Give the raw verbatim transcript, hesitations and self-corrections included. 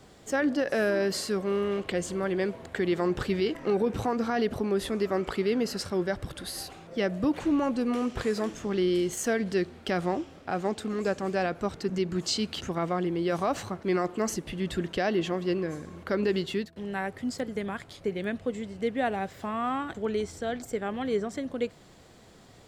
Les soldes euh, seront quasiment les mêmes que les ventes privées. On reprendra les promotions des ventes privées, mais ce sera ouvert pour tous. Il y a beaucoup moins de monde présent pour les soldes qu'avant. Avant, tout le monde attendait à la porte des boutiques pour avoir les meilleures offres. Mais maintenant, c'est plus du tout le cas. Les gens viennent euh, comme d'habitude. On n'a qu'une seule démarque. C'est les mêmes produits du début à la fin. Pour les soldes, c'est vraiment les anciennes collections.